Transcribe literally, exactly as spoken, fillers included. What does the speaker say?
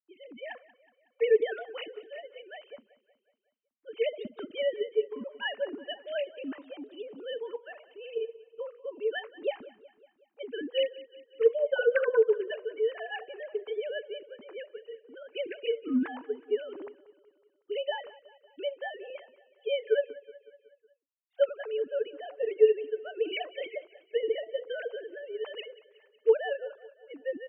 Licenciada, pero ya no puede usar esa imagen. O sea, esto quiere decir que Paco usando esa imagen y el nuevo perfil con privacidad. Entonces, pues eso lo vamos a empezar a considerar que la gente lleva así, pues ya pues no siento que es una cuestión legal, me sabía que eso es. Somos amigos ahorita, pero yo he visto familias pelearse todas las navidades por algo. Entonces,